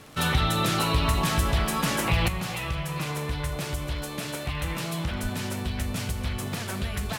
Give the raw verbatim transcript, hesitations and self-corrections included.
When I made you, I